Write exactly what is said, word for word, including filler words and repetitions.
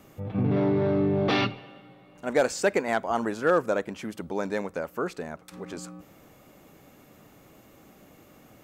And I've got a second amp on reserve that I can choose to blend in with that first amp, which is